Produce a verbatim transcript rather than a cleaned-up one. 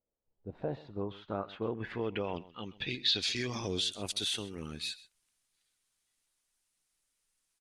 The festival starts well before dawn and peaks a few hours after sunrise.